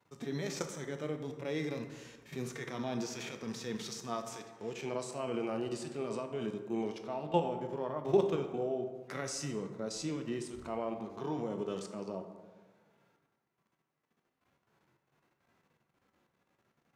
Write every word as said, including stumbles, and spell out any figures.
за три месяца, который был проигран финской команде со счетом семь шестнадцать. Очень расслабленно, они действительно забыли, тут немножечко алдово, бипро работают, но красиво, красиво действует команда, грубо, я бы даже сказал.